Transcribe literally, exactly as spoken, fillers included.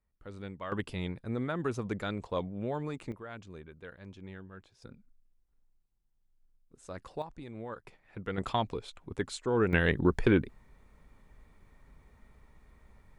President Barbicane and the members of the gun club warmly congratulated their engineer Murchison. The cyclopean work had been accomplished with extraordinary rapidity.